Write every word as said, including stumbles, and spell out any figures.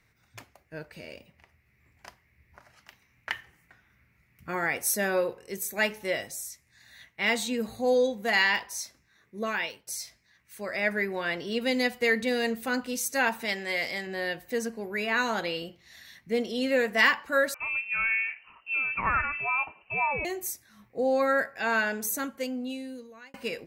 Okay. All right, so it's like this. As you hold that light for everyone, even if they're doing funky stuff in the in the physical reality, then either that person or um, something new like it